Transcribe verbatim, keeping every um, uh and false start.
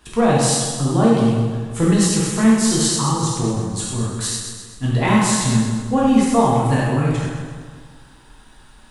expressed a liking for Mister Francis Osborne's works and asked him what he thought of that writer.